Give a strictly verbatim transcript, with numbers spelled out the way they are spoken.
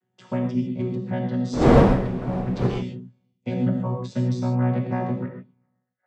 twenty independent songwriting competition in the folk sing-songwriter category.